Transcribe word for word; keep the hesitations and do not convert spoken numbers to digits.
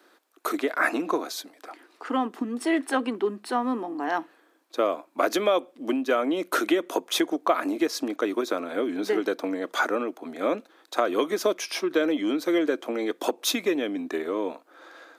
그게 아닌 것 같습니다. 그럼 본질적인 논점은 뭔가요? 자, 마지막 문장이 그게 법치국가 아니겠습니까? 이거잖아요. 윤석열 네. 대통령의 발언을 보면. 자, 여기서 추출되는 윤석열 대통령의 법치 개념인데요.